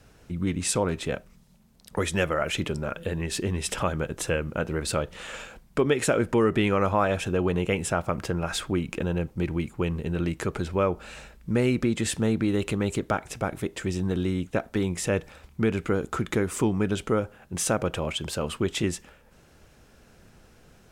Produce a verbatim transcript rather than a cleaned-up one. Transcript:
really solid yet. Or he's never actually done that in his in his time at um, at the Riverside. But mix that with Borough being on a high after their win against Southampton last week and then a midweek win in the League Cup as well. Maybe, just maybe, they can make it back-to-back victories in the league. That being said, Middlesbrough could go full Middlesbrough and sabotage themselves, which is